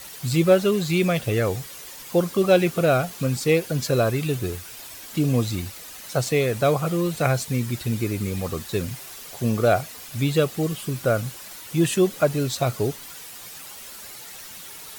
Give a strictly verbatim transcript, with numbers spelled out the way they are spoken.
जिबाजौ जि मायथाइयाव, पर्तुगालिफोरा मोनसे ओनसोलारि लोगो, टिम'जी, सासे दावहारु जाहाजनि बिथोनगिरिनि मददजों खुंग्रा बीजापुर सुल्तान यूसुफ आदिल शाहखौ